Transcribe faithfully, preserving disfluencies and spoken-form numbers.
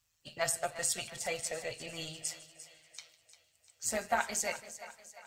sweetness of the sweet potato that you need. So that is it